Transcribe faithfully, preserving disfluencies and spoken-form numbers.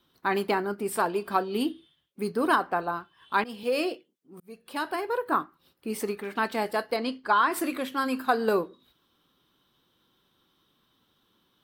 आणि त्यानं ती साली खाल्ली विदुरात आला. आणि हे विख्यात आहे बरं का, की श्रीकृष्णाच्या ह्याच्यात त्यांनी काय श्रीकृष्णाने खाल्लं.